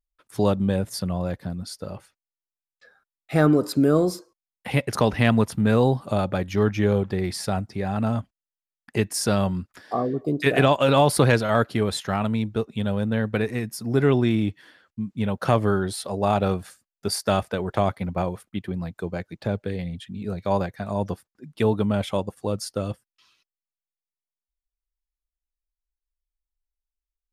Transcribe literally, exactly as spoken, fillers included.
flood myths and all that kind of stuff. Hamlet's Mills? It's called Hamlet's Mill uh, by Giorgio de Santillana. It's um, I'll look into it, it, it also has archaeoastronomy built, you know, in there, but it, it's literally, you know, covers a lot of the stuff that we're talking about between like Göbekli Tepe and ancient, like all that kind of, all the Gilgamesh, all the flood stuff.